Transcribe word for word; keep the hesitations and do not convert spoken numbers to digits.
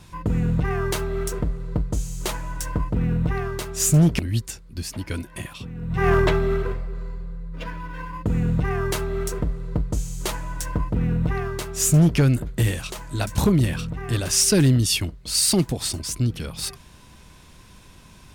Sneak huit de Sneak On Air. Sneak On Air, la première et la seule émission cent pour cent sneakers